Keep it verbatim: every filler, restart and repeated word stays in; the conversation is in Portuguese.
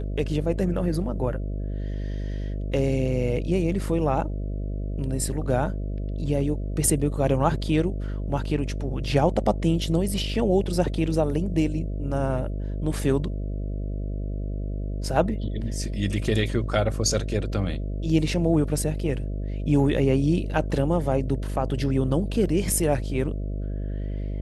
É que já vai terminar o resumo agora. É, e aí ele foi lá, nesse lugar, e aí eu percebi que o cara era um arqueiro, um arqueiro, tipo, de alta patente, não existiam outros arqueiros além dele na, no feudo, sabe? E ele, e ele queria que o cara fosse arqueiro também. E ele chamou o Will pra ser arqueiro. E, o, e aí a trama vai do fato de o Will não querer ser arqueiro,